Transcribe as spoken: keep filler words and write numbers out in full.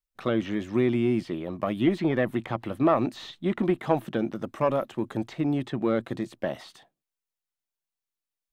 Closure is really easy, and by using it every couple of months, you can be confident that the product will continue to work at its best.